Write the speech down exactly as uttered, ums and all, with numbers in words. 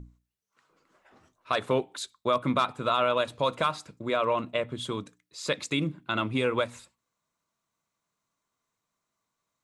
Hi folks, welcome back to the R L S podcast. We are on episode sixteen and I'm here with...